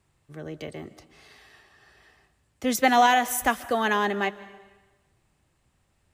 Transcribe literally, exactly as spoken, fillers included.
really didn't. There's been a lot of stuff going on in my